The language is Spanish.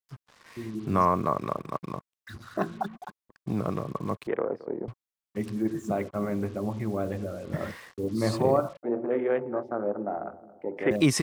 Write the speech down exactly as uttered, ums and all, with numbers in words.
No, no, no, no, no. No, no, no, no quiero eso yo. Exactamente, estamos iguales, la verdad. Mejor, sí. Prefiero yo es no saber nada. Que sí, y, si,